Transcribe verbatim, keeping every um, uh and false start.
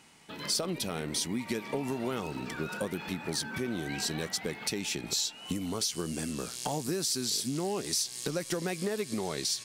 Sometimes we get overwhelmed with other people's opinions and expectations. You must remember, all this is noise, electromagnetic noise.